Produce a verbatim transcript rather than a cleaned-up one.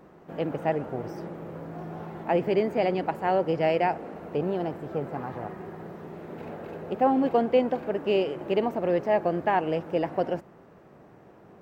empezar el curso. A diferencia del año pasado, que ya era, tenía una exigencia mayor. Estamos muy contentos porque queremos aprovechar a contarles que las cuatrocientas